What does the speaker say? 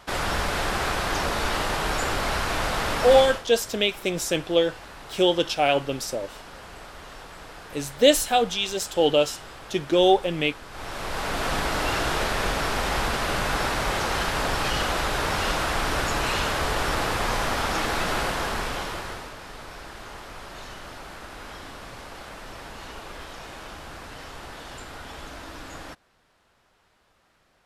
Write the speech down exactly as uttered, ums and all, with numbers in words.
Or, just to make things simpler, kill the child themselves. Is this how Jesus told us to go and make?